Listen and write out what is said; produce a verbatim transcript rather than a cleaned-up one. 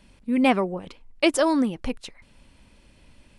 You never would. It's only a picture.